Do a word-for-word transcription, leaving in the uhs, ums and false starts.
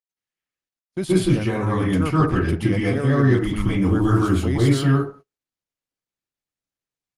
This is generally interpreted to be an area between the rivers Weser